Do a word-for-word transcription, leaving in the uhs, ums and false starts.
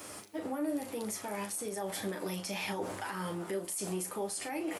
One of the things for us is ultimately to help um, build Sydney's core strength.